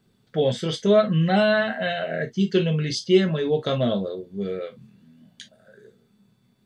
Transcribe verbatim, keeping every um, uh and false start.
спонсорство на титульном листе моего канала в